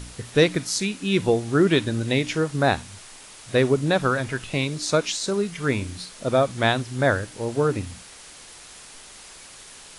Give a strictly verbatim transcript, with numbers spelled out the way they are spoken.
If they could see evil rooted in the nature of man, they would never entertain such silly dreams about man's merit or worthiness.